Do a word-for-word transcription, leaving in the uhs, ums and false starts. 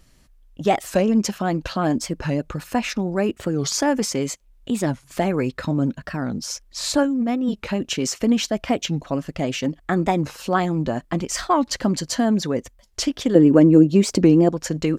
Yet failing to find clients who pay a professional rate for your services is a very common occurrence. So many coaches finish their coaching qualification and then flounder, and it's hard to come to terms with, particularly when you're used to being able to do